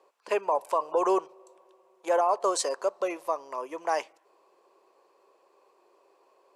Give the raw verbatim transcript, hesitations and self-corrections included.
thêm một phần module. Do đó tôi sẽ copy phần nội dung này.